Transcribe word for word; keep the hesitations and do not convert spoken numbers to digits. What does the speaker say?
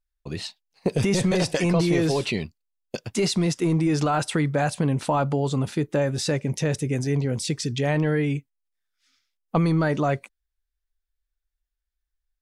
Well, this dismissed India's cost me a fortune. dismissed India's last three batsmen in five balls on the fifth day of the second test against India on sixth of January. I mean, mate, like,